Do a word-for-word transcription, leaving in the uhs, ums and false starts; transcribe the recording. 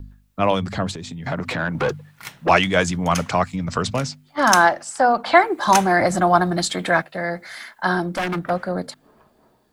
not only the conversation you had with Karen, but why you guys even wound up talking in the first place? Yeah, so Karen Palmer is an Awana Ministry Director um, down in Boca Raton.